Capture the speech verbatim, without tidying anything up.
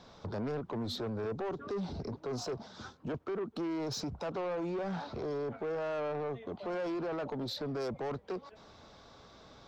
También la Comisión de Deporte, entonces yo espero que si está todavía eh, pueda, pueda ir a la Comisión de Deporte.